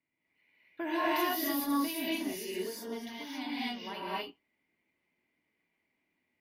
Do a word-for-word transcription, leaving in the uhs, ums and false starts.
Perhaps this is not famous use of a twin-hand light